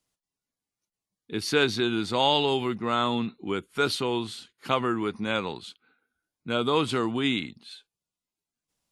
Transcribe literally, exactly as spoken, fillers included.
It says it is all overgrown with thistles, covered with nettles. Now, those are weeds.